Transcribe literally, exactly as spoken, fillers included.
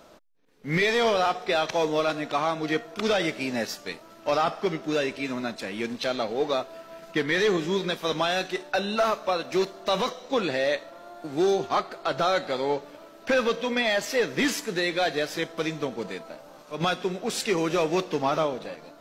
मेरे और आपके आका और मौला ने कहा, मुझे पूरा यकीन है इस पे, और आपको भी पूरा यकीन होना चाहिए, इंशाअल्लाह होगा, कि मेरे हुजूर ने फरमाया कि अल्लाह पर जो तवक्कुल है वो हक अदा करो, फिर वो तुम्हें ऐसे रिस्क देगा जैसे परिंदों को देता है, और मैं तुम उसके हो जाओ, वो तुम्हारा हो जाएगा।